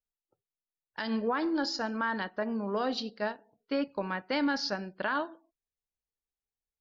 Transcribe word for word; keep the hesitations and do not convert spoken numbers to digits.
Enguany la Setmana Tecnològica té com a tema central: